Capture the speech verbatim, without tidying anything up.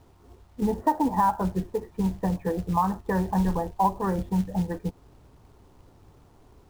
In the second half of the sixteenth century, the monastery underwent alterations and reconstruction.